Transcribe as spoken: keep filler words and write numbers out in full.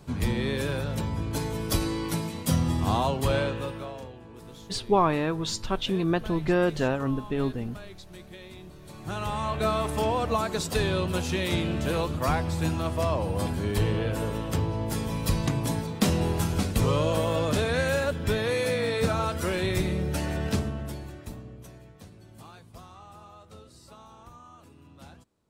This wire was touching a metal girder on the building. And I'll go forward like a steel machine till cracks in the foe appear. Could it be a dream? My father's son that